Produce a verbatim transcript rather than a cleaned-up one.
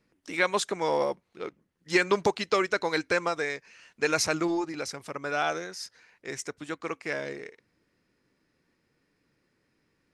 digamos como yendo un poquito ahorita con el tema de, de la salud y las enfermedades, este, pues yo creo que hay,